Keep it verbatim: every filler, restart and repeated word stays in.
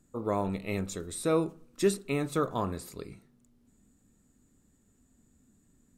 wrong answers. So just answer honestly.